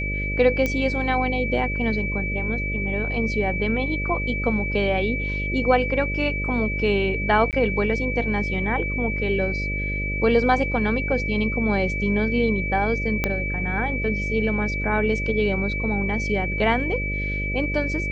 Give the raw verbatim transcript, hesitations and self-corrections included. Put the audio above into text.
Creo que sí es una buena idea que nos encontremos primero en Ciudad de México y como que de ahí, igual creo que como que dado que el vuelo es internacional, como que los vuelos más económicos tienen como destinos limitados dentro de Canadá, entonces sí lo más probable es que lleguemos como a una ciudad grande. Entonces